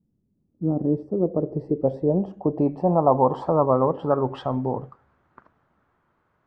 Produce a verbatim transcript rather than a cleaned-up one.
La resta de participacions cotitzen a la Borsa de Valors de Luxemburg.